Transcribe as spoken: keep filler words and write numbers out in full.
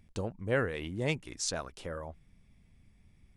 Don't marry a Yankee, Sally Carrol.